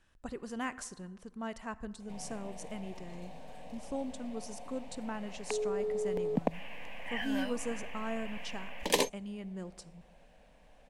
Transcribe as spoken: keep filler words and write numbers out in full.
But it was an accident that might happen to themselves any day, and Thornton was as good to manage a strike as anyone, for he was as iron a chap as any in Milton.